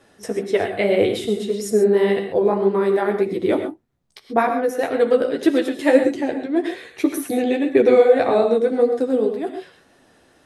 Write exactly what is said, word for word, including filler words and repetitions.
Tabii ki, eee, işin içerisine olan onaylar da giriyor. Ben mesela arabada açıp açıp kendi kendime çok sinirlenip ya da böyle ağladığım noktalar oluyor.